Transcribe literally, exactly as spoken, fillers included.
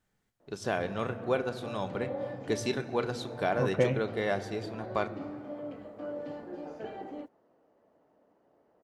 O sea, no recuerda su nombre, que sí recuerda su cara. De Ok. hecho, creo que así es una parte.